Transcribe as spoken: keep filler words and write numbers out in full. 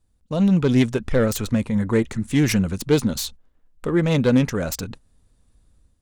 London believed that Paris was making a great confusion of its business, but remained uninterested.